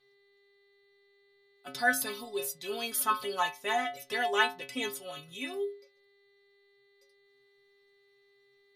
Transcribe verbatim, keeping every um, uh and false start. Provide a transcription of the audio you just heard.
A person who is doing something like that, if their life depends on you,